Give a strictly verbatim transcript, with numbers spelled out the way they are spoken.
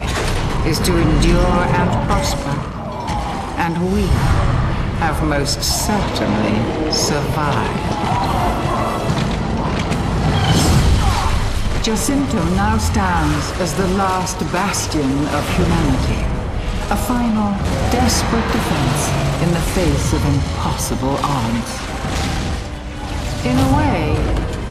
is to endure and prosper, and we have most certainly survived. Jacinto now stands as the last bastion of humanity, a final, desperate defense in the face of impossible odds. In a way,